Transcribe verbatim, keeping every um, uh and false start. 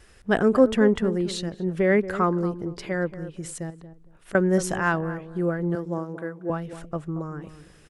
My uncle turned to Alicia, and very calmly and terribly he said, "From this hour you are no longer wife of mine."